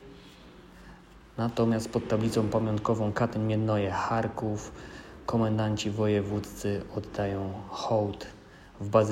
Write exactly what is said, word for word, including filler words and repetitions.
Natomiast pod tablicą pamiątkową Katyń, Miednoje, Charków komendanci wojewódzcy oddają hołd w bazylice